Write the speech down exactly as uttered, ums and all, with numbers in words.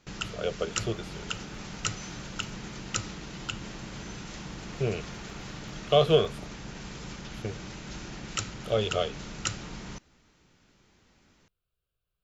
あ、やっぱりそうですよね。うん。あ、そうなんですか。うん。はいはい。